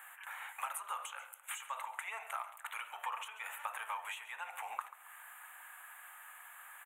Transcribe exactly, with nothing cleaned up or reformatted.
Bardzo dobrze. W przypadku klienta, który uporczywie wpatrywałby się w jeden punkt,